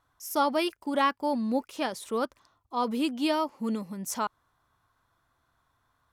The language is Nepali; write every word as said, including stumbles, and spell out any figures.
सबै कुराको मुख्य स्रोत अभिज्ञ हुनुहुन्छ।